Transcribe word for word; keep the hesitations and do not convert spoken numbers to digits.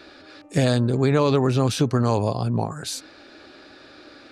And we know there was no supernova on Mars.